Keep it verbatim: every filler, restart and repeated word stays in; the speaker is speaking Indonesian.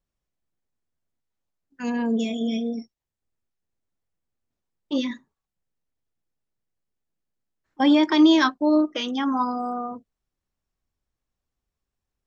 Hmm, iya, iya, iya. Iya. Oh iya kan nih, aku kayaknya mau